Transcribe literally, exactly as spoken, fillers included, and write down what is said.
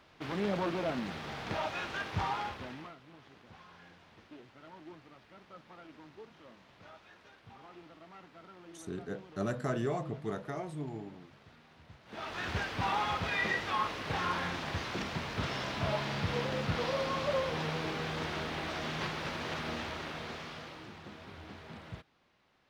Sinfonía volverán. Con más música. Y esperamos vuestras cartas para el concurso. Radio Derramar, Carrera. Ela é carioca, por acaso?